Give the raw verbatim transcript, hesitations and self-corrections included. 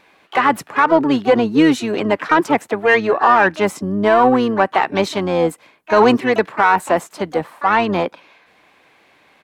God's probably going to use you in the context of where you are, just knowing what that mission is, going through the process to define it.